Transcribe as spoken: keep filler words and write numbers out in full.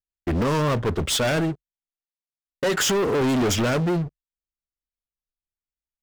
Πεινώ από το ψάρι, έξω ο ήλιος λάμπει,